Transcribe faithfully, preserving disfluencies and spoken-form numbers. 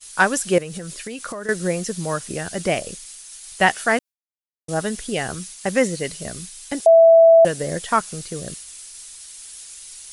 I was giving him three-quarter grains of morphia a day. That Friday at eleven p m, I visited him and stood there talking to him.